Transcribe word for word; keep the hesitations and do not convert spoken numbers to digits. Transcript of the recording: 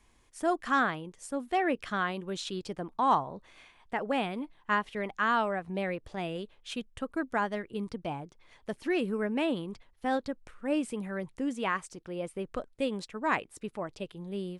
So kind, so very kind was she to them all, that when, after an hour of merry play, she took her brother into bed, the three who remained fell to praising her enthusiastically as they put things to rights before taking leave.